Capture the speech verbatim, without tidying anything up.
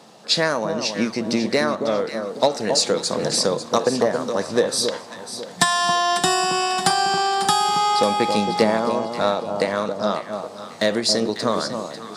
challenge, you could do down uh, alternate strokes on this, so up and down, like this. So I'm picking down, up, down, up, every single time.